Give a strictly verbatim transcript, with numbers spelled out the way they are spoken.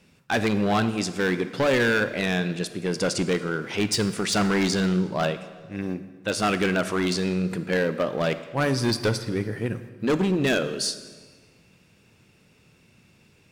I think, one, he's a very good player, and just because Dusty Baker hates him for some reason, like, mm. that's not a good enough reason compared, but, like... Why does this Dusty Baker hate him? Nobody knows.